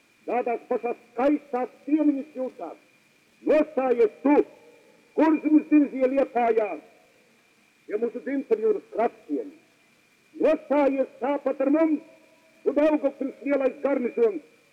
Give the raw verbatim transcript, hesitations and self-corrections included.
Tādās pašās skaistās ciemiņas jūtās. Nostājies tu, Kurzemes divīzija Liepājā, ja mūsu dzimtajūras krastiem. Nostājies tāpat ar mums, un Daugavpils lielais garnizons,